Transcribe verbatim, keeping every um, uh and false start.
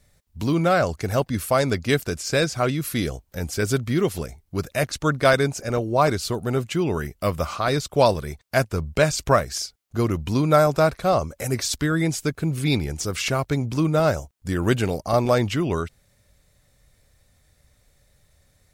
Blue Nile can help you find the gift that says how you feel and says it beautifully, with expert guidance and a wide assortment of jewelry of the highest quality at the best price. Go to Blue Nile dot com and experience the convenience of shopping Blue Nile, the original online jeweler.